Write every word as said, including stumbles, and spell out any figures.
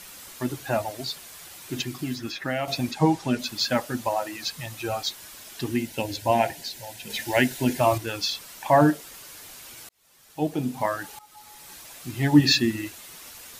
for the pedals, which includes the straps and toe clips as separate bodies, and just delete those bodies. So I'll just right-click on this part, open part, and here we see